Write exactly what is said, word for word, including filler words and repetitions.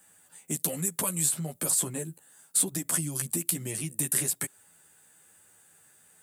et ton épanouissement personnel sont des priorités qui méritent d'être respectées.